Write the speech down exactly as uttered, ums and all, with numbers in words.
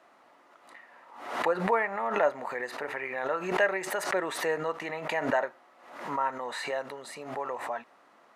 Pues bueno, las mujeres preferirán a los guitarristas, pero ustedes no tienen que andar manoseando un símbolo fálico.